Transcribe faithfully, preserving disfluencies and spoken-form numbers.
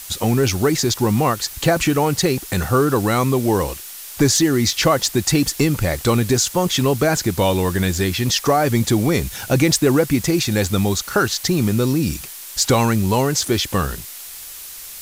owner's racist remarks captured on tape and heard around the world. The series charts the tape's impact on a dysfunctional basketball organization striving to win against their reputation as the most cursed team in the league. Starring Lawrence Fishburne.